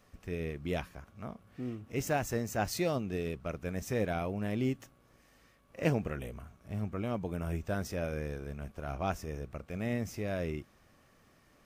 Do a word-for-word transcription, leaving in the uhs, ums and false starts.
este, viaja, ¿no? Mm. Esa sensación de pertenecer a una élite es un problema. Es un problema porque nos distancia de, de nuestras bases de pertenencia y